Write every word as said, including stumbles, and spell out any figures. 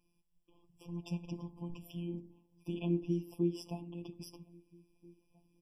From a technical point of view, the M P three standard is